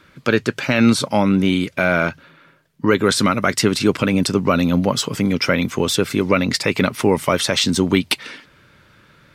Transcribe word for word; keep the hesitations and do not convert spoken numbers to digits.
but it depends on the uh, rigorous amount of activity you're putting into the running and what sort of thing you're training for. So if your running's taking up four or five sessions a week,